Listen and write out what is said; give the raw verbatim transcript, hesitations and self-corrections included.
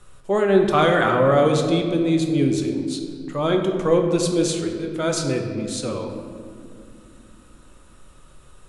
For an entire hour I was deep in these musings, trying to probe this mystery that fascinated me so.